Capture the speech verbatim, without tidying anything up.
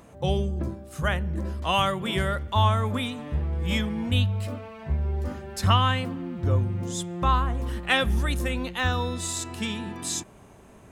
Old friend, are we or are we unique? Time goes by, everything else keeps